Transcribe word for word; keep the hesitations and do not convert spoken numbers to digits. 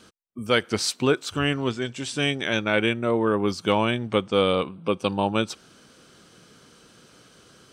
like the split screen was interesting, and I didn't know where it was going, but the but the moments